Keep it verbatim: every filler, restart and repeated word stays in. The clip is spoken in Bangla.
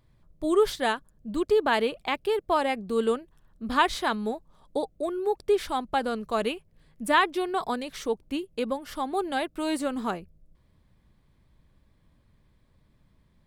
পুরুষরা দুটি বারে একের পর এক দোলন, ভারসাম্য ও উন্মুক্তি সম্পাদন করে, যার জন্য অনেক শক্তি এবং সমন্বয়ের প্রয়োজন হয়।